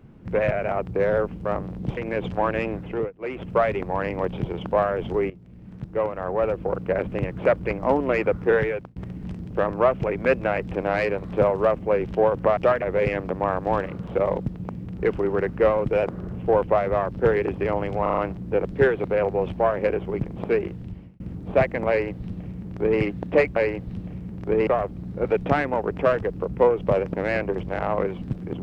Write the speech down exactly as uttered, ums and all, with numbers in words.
bad out there from this morning through at least Friday morning, which is as far as we go in our weather forecasting, excepting only the period from roughly midnight tonight until roughly four or five a.m. tomorrow morning. So if we were to go, that four or five hour period is the only one that appears available as far ahead as we can see. Secondly, the take the the, uh, the time over target proposed by the commanders now is